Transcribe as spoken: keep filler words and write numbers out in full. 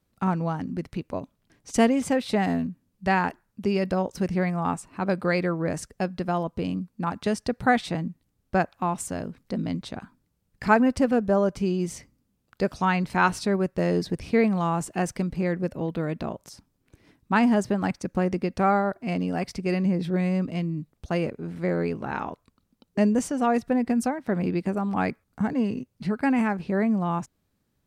one-on-one with people. Studies have shown that the adults with hearing loss have a greater risk of developing not just depression, but also dementia. Cognitive abilities decline faster with those with hearing loss as compared with older adults. My husband likes to play the guitar, and he likes to get in his room and play it very loud. And this has always been a concern for me because I'm like, honey, you're going to have hearing loss.